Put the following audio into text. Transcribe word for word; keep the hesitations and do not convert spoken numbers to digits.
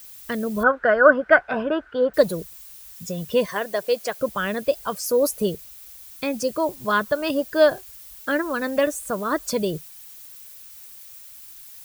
अनुभव कयो हिक अहिड़े केक जो जंहिंखे हर दफ़े चख पाइण ते अफ़सोस थिए ऐं जेको वात में हिक अणवणंदड़ सवादु छॾे।